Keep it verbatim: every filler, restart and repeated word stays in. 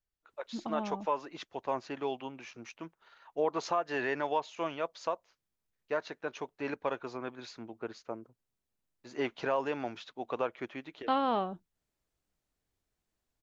açısından çok Aa, fazla iş potansiyeli olduğunu düşünmüştüm. Orada sadece renovasyon yap, sat. Gerçekten çok deli para kazanabilirsin Bulgaristan'da. Biz ev kiralayamamıştık. O kadar kötüydü ki. aa,